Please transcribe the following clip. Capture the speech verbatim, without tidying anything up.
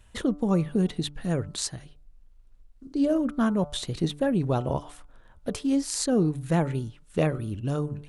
The little boy heard his parents say, "The old man opposite is very well off, but he is so very, very lonely."